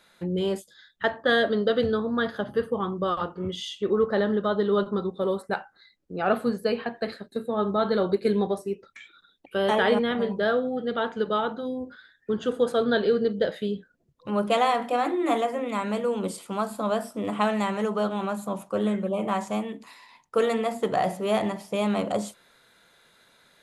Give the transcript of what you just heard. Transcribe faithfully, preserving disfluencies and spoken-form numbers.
الناس، حتى من باب ان هم يخففوا عن بعض، مش يقولوا كلام لبعض اللي هو اجمد وخلاص، لا، يعرفوا ازاي حتى يخففوا عن بعض لو بكلمة بسيطة. فتعالي ايوه نعمل فعلا. ده ونبعت لبعض و... ونشوف وصلنا لإيه ونبدأ فيه. وكلا كمان لازم نعمله مش في مصر بس، نحاول نعمله بره مصر وفي كل البلاد عشان كل الناس تبقى أسوياء نفسيا، ما يبقاش